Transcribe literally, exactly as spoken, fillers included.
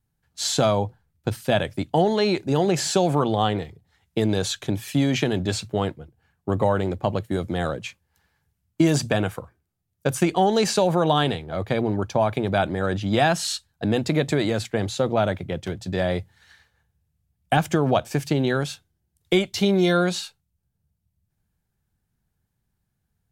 So pathetic. The only, the only silver lining in this confusion and disappointment regarding the public view of marriage is Bennifer. That's the only silver lining, okay, when we're talking about marriage. Yes, I meant to get to it yesterday. I'm so glad I could get to it today. After what, fifteen years? eighteen years